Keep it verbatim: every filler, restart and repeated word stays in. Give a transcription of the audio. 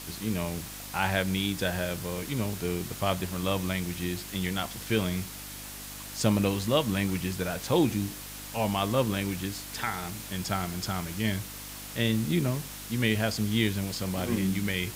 You know, I have needs. I have, uh, you know, the, the five different love languages, and you're not fulfilling some of those love languages that I told you are my love languages time and time and time again. And, you know, you may have some years in with somebody, mm. and you may